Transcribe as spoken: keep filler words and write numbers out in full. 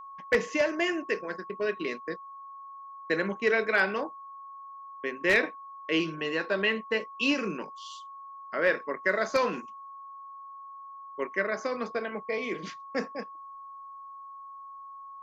Especialmente con este tipo de clientes, tenemos que ir al grano, vender e inmediatamente irnos. A ver, ¿por qué razón? ¿Por qué razón nos tenemos que ir?